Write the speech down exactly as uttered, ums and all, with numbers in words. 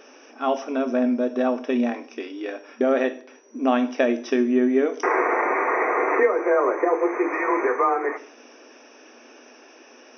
Alpha November Delta Yankee. Uh, go ahead, nine K two U U.